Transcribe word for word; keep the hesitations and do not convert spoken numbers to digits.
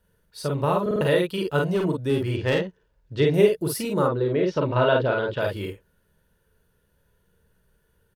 संभावना है कि अन्य मुद्दे भी हैं, जिन्हें उसी मामले में संभाला जाना चाहिए।